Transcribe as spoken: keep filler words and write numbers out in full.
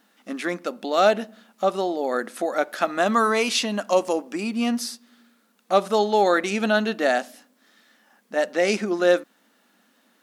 and drink the blood of the Lord for a commemoration of obedience of the Lord even unto death, that they who live